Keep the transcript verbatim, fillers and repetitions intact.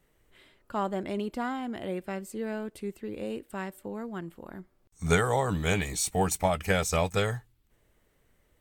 Call them anytime at eight five zero, two three eight, five four one four. There are many sports podcasts out there,